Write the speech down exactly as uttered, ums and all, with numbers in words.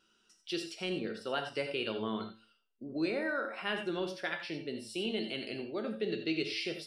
just ten years, the last decade alone, where has the most traction been seen, and, and, and what have been the biggest shifts